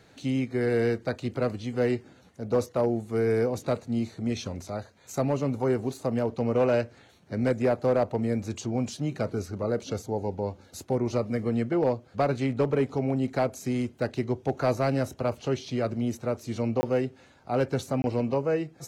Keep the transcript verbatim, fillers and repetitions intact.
takiej prawdziwej dostał w ostatnich miesiącach. Samorząd województwa miał tą rolę mediatora pomiędzy, czy łącznika, to jest chyba lepsze słowo, bo sporu żadnego nie było, bardziej dobrej komunikacji, takiego pokazania sprawczości administracji rządowej, ale też samorządowej.